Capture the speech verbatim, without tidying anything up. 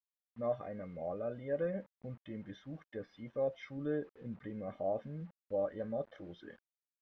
Nach einer Malerlehre und dem Besuch der Seefahrtsschule in Bremerhaven war er Matrose.